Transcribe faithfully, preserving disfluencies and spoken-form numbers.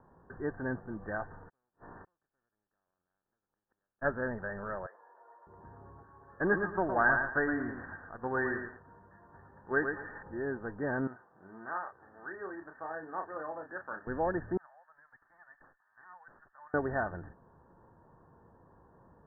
it's an instant death. As anything, really. And this is the last phase, I believe, which is, again, not really besides, not really all that different. We've already seen all the new mechanics, now it's just, oh no, we haven't.